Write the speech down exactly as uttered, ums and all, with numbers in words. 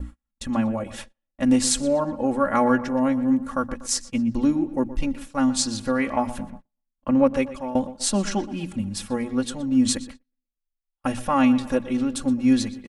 to my wife, and they swarm over our drawing-room carpets in blue or pink flounces very often, on what they call social evenings for a little music. I find that a little music